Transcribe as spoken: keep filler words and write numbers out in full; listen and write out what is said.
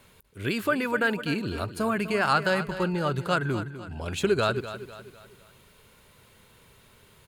Refund ఇవ్వడానికి లంచం అడిగే ఆదాయపు పన్ను అధికారులు మనుషులు కాదు.